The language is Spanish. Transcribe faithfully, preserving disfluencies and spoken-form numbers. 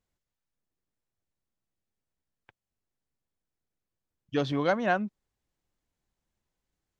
Yo sigo caminando.